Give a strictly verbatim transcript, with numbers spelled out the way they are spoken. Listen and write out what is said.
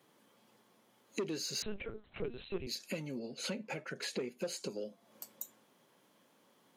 It is the centre for the city's annual Saint Patrick's Day Festival.